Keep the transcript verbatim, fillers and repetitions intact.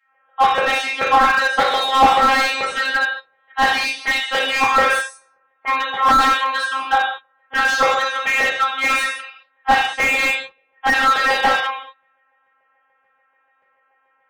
the Prophet sallallahu alayhi wa sallam, hadith and numerous from the Quran and the Sunnah, that show the merits of music and singing and other